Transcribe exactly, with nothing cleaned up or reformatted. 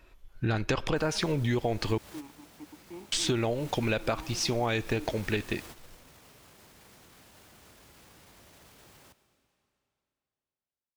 L'interprétation dure entre selon comme la partition a été complétée.